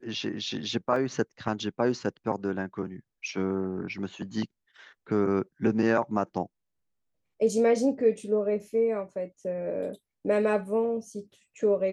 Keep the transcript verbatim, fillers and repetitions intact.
j'ai j'ai- j'ai pas eu cette crainte, j'ai pas eu cette peur de l'inconnu. Je, je me suis dit que le meilleur m'attend. Et j'imagine que tu l'aurais fait, en fait, euh, même avant, si tu, tu aurais